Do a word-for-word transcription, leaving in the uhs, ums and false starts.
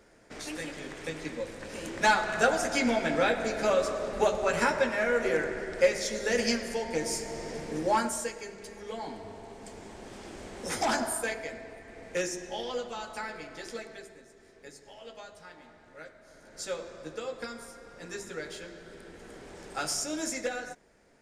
Thank, Thank you. Thank you both. Now, that was a key moment, right? Because what, what happened earlier is she let him focus one second too long. One second. It's all about timing, just like business. It's all about timing, right? So the dog comes in this direction. As soon as he does,